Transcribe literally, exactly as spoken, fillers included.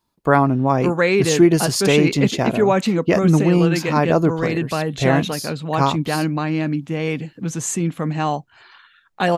brown and white. Berated, the street is a stage in if, shadow. If you're watching a pro se litigant get other berated players, by a parents, judge, like I was watching cops. Down in Miami-Dade, it was a scene from hell. I